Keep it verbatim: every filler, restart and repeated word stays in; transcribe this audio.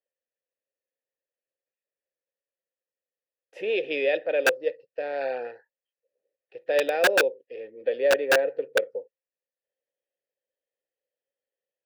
Sí, es ideal para los días que está, que está helado, en realidad abriga harto el cuerpo.